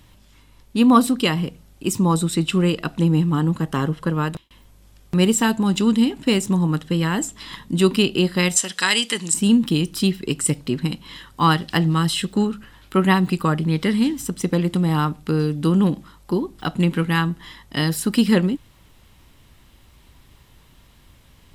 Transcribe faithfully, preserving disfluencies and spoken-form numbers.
ये मौजू क्या है, इस मौजू से जुड़े अपने मेहमानों का तारुफ करवा दो। मेरे साथ मौजूद हैं फैज़ मोहम्मद फयाज़, जो कि एक गैर सरकारी तंजीम के चीफ एग्जीक्यूटिव हैं, और अलमास शकूर प्रोग्राम की कोऑर्डिनेटर हैं। सबसे पहले तो मैं आप दोनों को अपने प्रोग्राम सुखी घर में